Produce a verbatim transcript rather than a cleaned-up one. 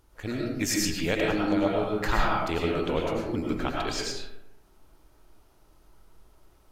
ist die Wertangabe K, deren Bedeutung unbekannt ist.